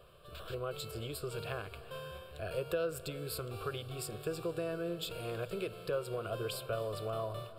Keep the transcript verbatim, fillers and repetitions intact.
pretty much it's a useless attack. Uh, it does do some pretty decent physical damage, and I think it does one other spell as well.